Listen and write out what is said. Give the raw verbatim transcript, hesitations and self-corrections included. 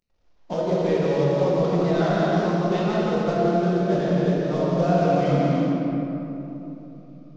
Oye, pero como ya son temas totalmente diferentes, ¿no? Cada reunión.